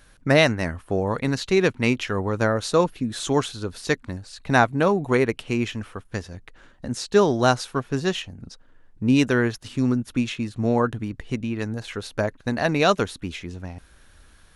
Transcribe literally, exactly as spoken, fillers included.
Man, therefore, in a state of nature where there are so few sources of sickness, can have no great occasion for physic, and still less for physicians. Neither is the human species more to be pitied in this respect than any other species of animal.